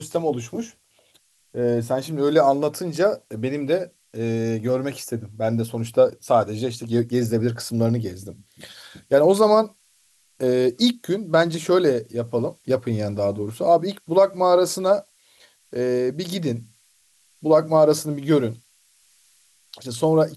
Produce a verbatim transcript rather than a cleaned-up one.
ekosistem oluşmuş. Ee, sen şimdi öyle anlatınca benim de e, görmek istedim. Ben de sonuçta sadece işte ge- gezilebilir kısımlarını gezdim. Yani o zaman e, ilk gün bence şöyle yapalım. Yapın yani daha doğrusu. Abi ilk Bulak Mağarası'na e, bir gidin. Bulak Mağarası'nı bir görün. İşte sonra